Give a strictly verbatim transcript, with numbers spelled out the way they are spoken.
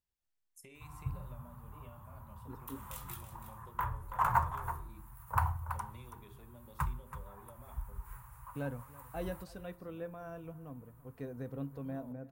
Sí, sí, la, la mayoría. Más, nosotros compartimos un montón de vocabulario y conmigo, que soy mendocino, todavía más, porque Claro. Ah, ya entonces no hay problema en los nombres, porque de pronto me, ha- me no. ha